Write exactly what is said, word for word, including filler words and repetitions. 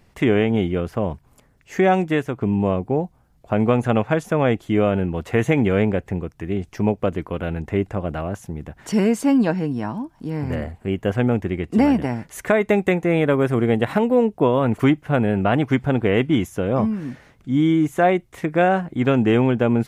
여행에 이어서 휴양지에서 근무하고 관광산업 활성화에 기여하는 뭐 재생 여행 같은 것들이 주목받을 거라는 데이터가 나왔습니다. 재생 여행이요? 예. 네, 이따 설명드리겠지만 네네. 스카이 땡땡땡이라고 해서 우리가 이제 항공권 구입하는 많이 구입하는 그 앱이 있어요. 음. 이 사이트가 이런 내용을 담은